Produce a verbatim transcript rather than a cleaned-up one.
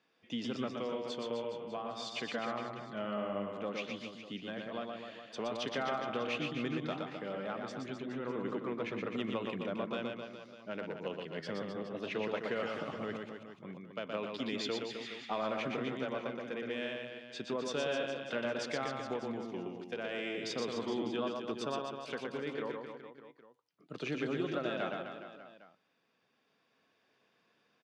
teaser na to, co vás čeká v dalších týdnech, ale co vás čeká v dalších minutách. Já myslím, že to můžeme rovnou vykopnout naším prvním velkým tématem, nebo velkým, jak jsem začal, tak velký nejsou, ale naším prvním tématem, kterým je situace trenérská v Bournemouthu, který se rozhodl udělat docela překvapivý krok, protože vyhodil trenéra.